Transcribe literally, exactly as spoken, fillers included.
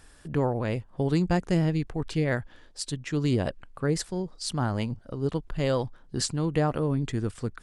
doorway, holding back the heavy portiere, stood Juliet, graceful, smiling, a little pale, this no doubt owing to the